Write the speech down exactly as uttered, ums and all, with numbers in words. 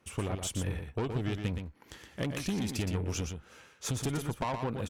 prolaps med rygpåvirkning er en klinisk diagnose, som stilles på baggrund af